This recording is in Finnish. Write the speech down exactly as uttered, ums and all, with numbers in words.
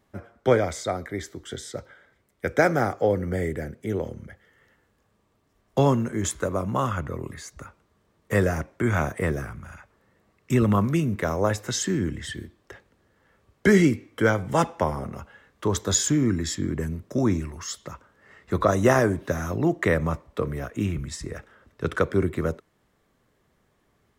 pojassaan Kristuksessa. Ja tämä on meidän ilomme. On, ystävä, mahdollista elää pyhää elämää ilman minkäänlaista syyllisyyttä. Pyhittyä vapaana tuosta syyllisyyden kuilusta, joka jäytää lukemattomia ihmisiä, jotka pyrkivät